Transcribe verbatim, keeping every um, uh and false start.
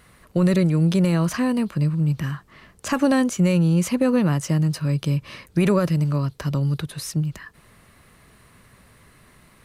오늘은 용기 내어 사연을 보내봅니다. 차분한 진행이 새벽을 맞이하는 저에게 위로가 되는 것 같아 너무도 좋습니다.